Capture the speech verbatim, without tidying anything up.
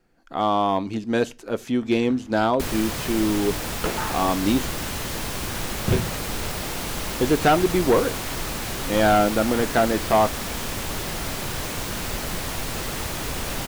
Um, he's missed a few games now due to um, these. Is it time to be worried? And I'm going to kind of talk